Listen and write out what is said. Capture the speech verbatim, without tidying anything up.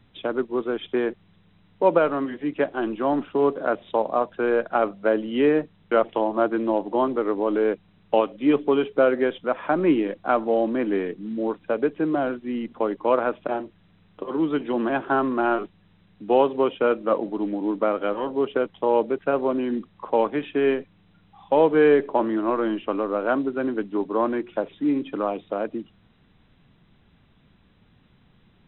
شب گذشته با برنامه‌ریزی که انجام شد از ساعت اولیه رفت آمد ناوگان به روال عادی خودش برگشت و همه عوامل مرتبط مرزی پایکار هستند تا روز جمعه هم مرز باز باشد و عبور و مرور برقرار باشد تا بتوانیم کاهش خواب کامیون ها رو انشالله رقم بزنیم و جبران کسری این چهل و هشت ساعتی